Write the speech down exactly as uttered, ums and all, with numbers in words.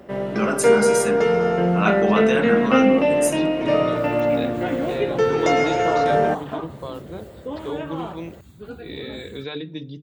Loratzen hasi zen, halako batean erlandu nintzen. İşte o grubun e, özellikle